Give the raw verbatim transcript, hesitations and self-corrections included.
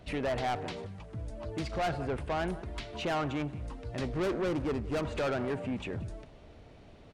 Sure that happens. These classes are fun, challenging, and a great way to get a jump start on your future.